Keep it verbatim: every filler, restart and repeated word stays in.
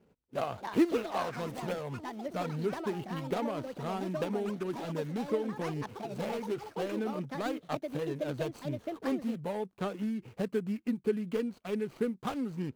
ja, Himmel auf und Zwirn, dann müsste ich die Gammastrahlendämmung durch eine Mischung von Sägespänen und Bleiabfällen ersetzen. Und die Bord-K I hätte die Intelligenz eines Schimpansen.